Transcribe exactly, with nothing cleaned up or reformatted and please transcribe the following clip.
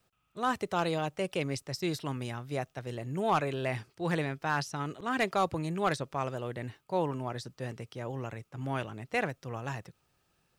Lahti tarjoaa tekemistä syyslomiaan viettäville nuorille. Puhelimen päässä on Lahden kaupungin nuorisopalveluiden koulunuorisotyöntekijä Ulla-Riitta Moilanen. Tervetuloa lähetykseen.